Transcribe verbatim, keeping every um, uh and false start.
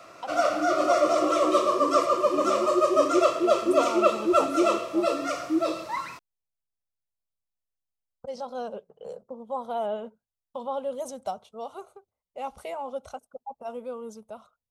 Mais genre, euh, euh, pour voir, euh, pour voir le résultat, tu vois. Et après, on retrace comment t'es arrivé au résultat.